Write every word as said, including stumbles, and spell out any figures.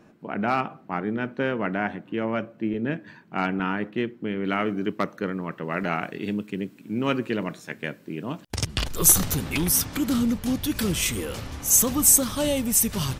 වඩා පරිණත වඩා හැකියාවක් තියෙන නායකයෙක් මේ වෙලාවේ ඉදිරිපත් කරනවට වඩා එහෙම කෙනෙක් ඉන්නවද කියලා මට සැකයක් තියෙනවා. දසත නිවුස් ප්‍රධාන පුවත් විකාශය සවස් හයයි විසිපහට